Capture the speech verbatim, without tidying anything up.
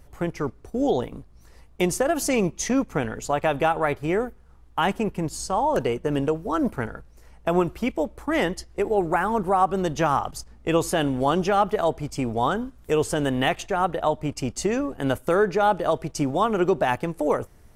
printer pooling. Instead of seeing two printers like I've got right here, I can consolidate them into one printer. And when people print, it will round robin the jobs. It'll send one job to L P T one, it'll send the next job to L P T two, and the third job to L P T one. It'll go back and forth.